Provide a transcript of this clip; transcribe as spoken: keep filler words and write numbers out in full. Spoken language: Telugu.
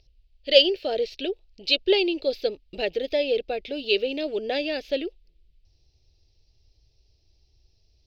రెయిన్ ఫారెస్ట్లో జిప్ లైనింగ్ కోసం భద్రతా ఏర్పాట్లు ఏవైనా ఉన్నాయా అసలు?